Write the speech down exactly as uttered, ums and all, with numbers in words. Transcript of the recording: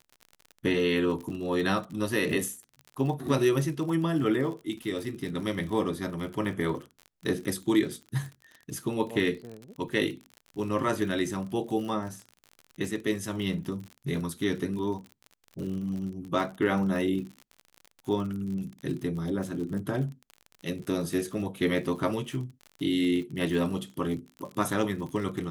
pero como de una, no sé, es como que cuando yo me siento muy mal lo leo y quedo sintiéndome mejor, o sea, no me pone peor. Es, es curioso. Es como Ok. que, ok, uno racionaliza un poco más ese pensamiento. Digamos que yo tengo un background ahí con el tema de la salud mental, entonces como que me toca mucho y me ayuda mucho. Porque pasa lo mismo con lo que